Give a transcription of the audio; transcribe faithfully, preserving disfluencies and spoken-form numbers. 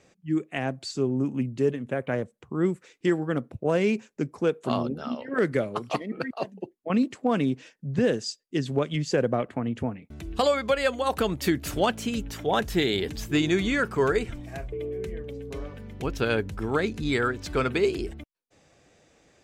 You absolutely did. In fact, I have proof here. We're going to play the clip from oh, no. a year ago, January twenty twenty. This is what you said about twenty twenty. Hello, everybody, and welcome to twenty twenty. It's the new year, Corey. Happy New Year, Mister Burrow. What a great year it's going to be.